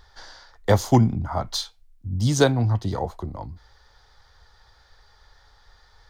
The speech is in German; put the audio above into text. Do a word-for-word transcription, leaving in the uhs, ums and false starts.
erfunden hat. Die Sendung hatte ich aufgenommen.